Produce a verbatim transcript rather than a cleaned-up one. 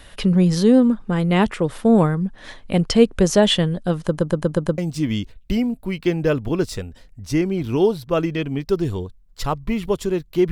can resume my natural form and take possession of the, the, the, the, the আইনজীবী team Kuykendall বলেছেন, Jamie রোজ বলিনের মৃতদেহ ছাব্বিশ বছরের Kevin